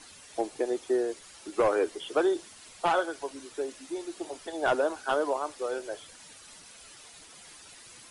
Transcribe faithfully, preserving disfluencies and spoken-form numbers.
ممکنه که ظاهر بشه. ولی فرقش با ویروس‌های دیگه اینه که ممکنه این علائم همه با هم ظاهر نشه.